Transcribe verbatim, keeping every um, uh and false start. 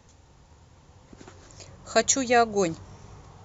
хочу я огонь